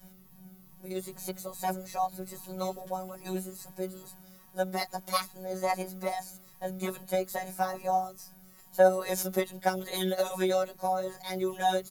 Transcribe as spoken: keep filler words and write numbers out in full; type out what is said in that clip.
We're using six or seven shots, which is the normal one one uses for pigeons. The, the pattern is at its best, and give and takes eighty-five yards. So if the pigeon comes in over your decoys and you know it's